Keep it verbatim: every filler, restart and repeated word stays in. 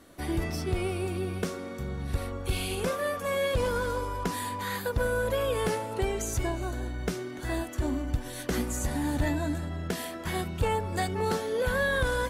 미안해요. 아무리 애를 써봐도 한 사람밖에 난 몰라요.